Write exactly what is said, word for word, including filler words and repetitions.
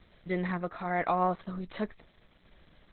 didn't have a car at all, so we took